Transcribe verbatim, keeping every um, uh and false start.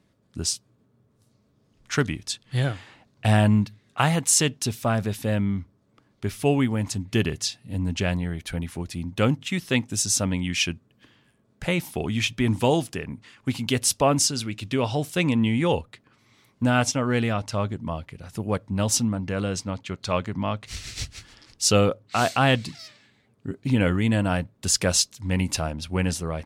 this tribute. Yeah. And I had said to five F M before we went and did it in the January of twenty fourteen, don't you think this is something you should pay for, you should be involved in? We could get sponsors, we could do a whole thing in New York. No, it's not really our target market. I thought, what, Nelson Mandela is not your target market? So I, I had, you know, Rena and I discussed many times, when is the right